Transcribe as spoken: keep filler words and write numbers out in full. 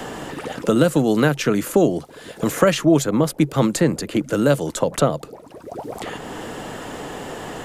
The level will naturally fall, and fresh water must be pumped in to keep the level topped up.